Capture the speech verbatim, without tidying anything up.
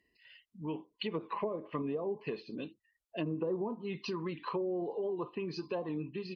will give a quote from the Old Testament, and they want you to recall all the things that that envisages